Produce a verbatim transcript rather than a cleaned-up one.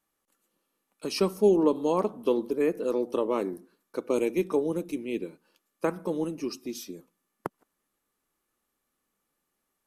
Això fou la mort del dret al treball, que aparegué com una quimera, tant com una injustícia.